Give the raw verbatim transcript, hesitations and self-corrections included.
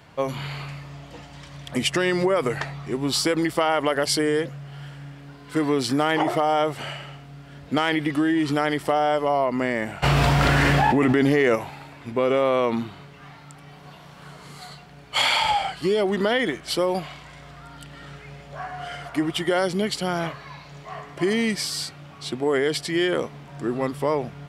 Uh, extreme weather. It was seventy-five, like I said. If it was ninety-five, ninety degrees, ninety-five, oh man, would have been hell. But um, yeah, we made it. So get with you guys next time. Peace. It's your boy S T L three one four.